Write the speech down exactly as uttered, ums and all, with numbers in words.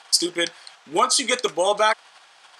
stupid. Once you get the ball back,